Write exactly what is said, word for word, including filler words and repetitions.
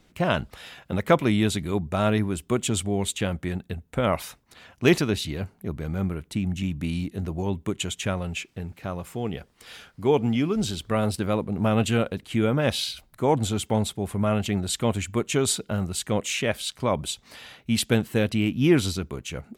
can. And a couple of years ago, Barry was Butchers' Wars champion in Perth. Later this year, he'll be a member of Team G B in the World Butchers Challenge in California. Gordon Newlands is Brands Development Manager at Q M S. Gordon's responsible for managing the Scottish Butchers and the Scotch Chefs clubs. He spent thirty-eight years as a butcher